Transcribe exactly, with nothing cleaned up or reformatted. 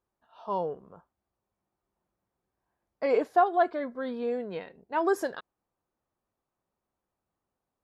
home. It felt like a reunion. Now listen,